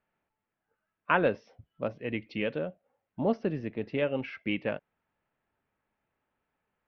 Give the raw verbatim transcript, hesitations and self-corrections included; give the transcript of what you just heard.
Alles, was er diktierte, musste die Sekretärin später